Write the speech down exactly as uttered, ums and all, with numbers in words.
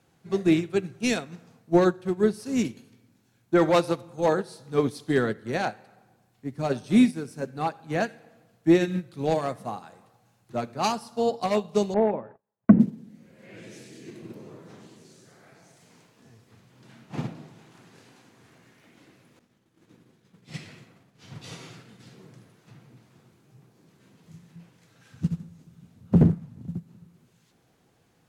believe in him were to receive. There was, of course, no Spirit yet, because Jesus had not yet been glorified. The gospel of the Lord. Praise to you, Lord Jesus Christ.